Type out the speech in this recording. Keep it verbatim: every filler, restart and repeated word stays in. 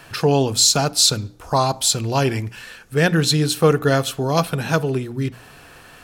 control of sets and props and lighting, Van der Zee's photographs were often heavily re-